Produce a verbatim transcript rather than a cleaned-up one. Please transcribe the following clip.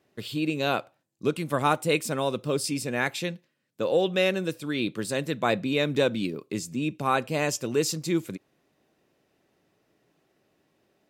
are heating up. Looking for hot takes on all the postseason action? The Old Man and the Three, presented by B M W, is the podcast to listen to for the